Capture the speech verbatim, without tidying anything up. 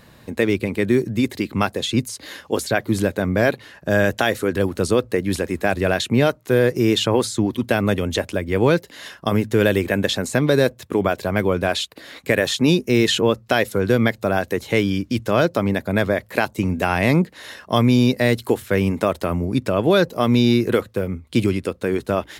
tevékenykedő Dietrich Mateschitz, osztrák üzletember Tájföldre utazott egy üzleti tárgyalás miatt, és a hosszú út után nagyon jetlagje volt, amitől elég rendesen szenvedett, próbált rá megoldást keresni, és ott Tájföldön megtalált egy helyi italt, aminek a neve Krating Daeng, ami egy koffein tartalmú ital volt, ami rögtön kigyógyította őt a